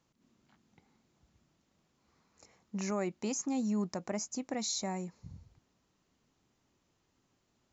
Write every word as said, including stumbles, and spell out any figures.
джой песня юта прости прощай